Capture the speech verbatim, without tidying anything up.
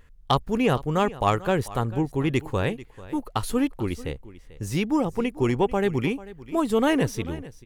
আপুনি আপোনাৰ পাৰ্কাৰ ষ্টাণ্টবোৰ কৰি দেখুৱাই মোক আচৰিত কৰিছে যিবোৰ আপুনি কৰিব পাৰে বুলি মই জনাই নাছিলোঁ।